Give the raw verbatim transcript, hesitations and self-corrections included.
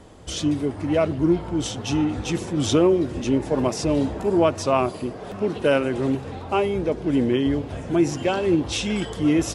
É possível criar grupos de difusão de informação por WhatsApp, por Telegram, ainda por e-mail, mas garantir que esse